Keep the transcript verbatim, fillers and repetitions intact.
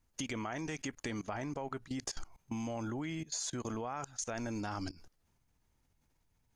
Die Gemeinde gibt dem Weinbaugebiet Montlouis-sur-Loire seinen Namen.